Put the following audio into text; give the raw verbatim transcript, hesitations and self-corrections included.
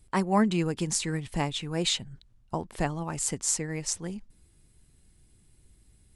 I warned you against your infatuation, old fellow, I said seriously.